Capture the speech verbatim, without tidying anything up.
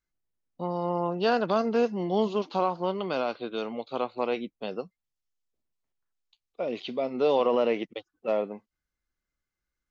Aa, yani ben de Munzur taraflarını merak ediyorum. O taraflara gitmedim. Belki ben de oralara gitmek isterdim.